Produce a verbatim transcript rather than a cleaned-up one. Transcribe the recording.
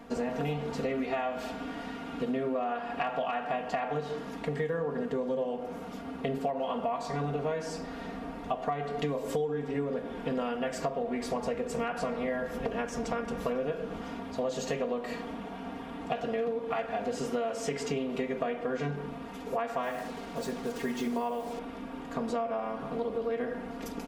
This is Anthony. Today we have the new uh, Apple iPad tablet computer. We're going to do a little informal unboxing on the device. I'll probably do a full review in the, in the next couple of weeks once I get some apps on here and had some time to play with it. So let's just take a look at the new iPad. This is the sixteen gigabyte version, Wi-Fi. That's the three G model. Comes out uh, a little bit later.